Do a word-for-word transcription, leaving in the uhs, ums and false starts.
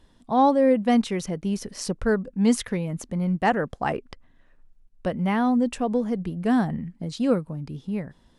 All their adventures had these superb miscreants been in better plight. But now the trouble had begun, as you are going to hear.